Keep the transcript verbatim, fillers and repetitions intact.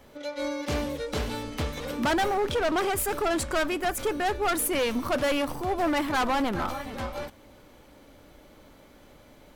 منم او که به ما حس کنجکاوی داد که بپرسیم. خدای خوب و مهربان ما.